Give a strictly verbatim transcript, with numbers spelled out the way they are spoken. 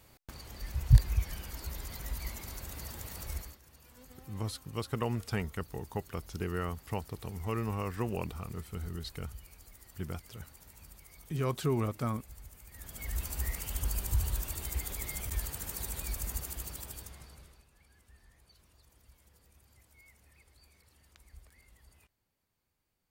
Vad ska, vad ska de tänka på kopplat till det vi har pratat om? Har du några råd här nu för hur vi ska bli bättre? Jag tror att den...